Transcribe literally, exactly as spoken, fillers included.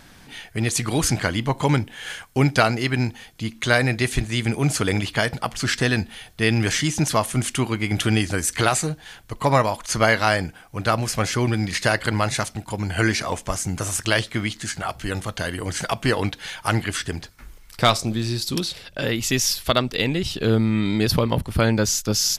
Wenn jetzt die großen Kaliber kommen und dann eben die kleinen defensiven Unzulänglichkeiten abzustellen, denn wir schießen zwar fünf Tore gegen Tunesien, das ist klasse, bekommen aber auch zwei rein. Und da muss man schon, wenn die stärkeren Mannschaften kommen, höllisch aufpassen, dass das Gleichgewicht zwischen Abwehr und Verteidigung, zwischen Abwehr und Angriff stimmt. Carsten, wie siehst du es? Äh, ich sehe es verdammt ähnlich. Ähm, mir ist vor allem aufgefallen, dass, dass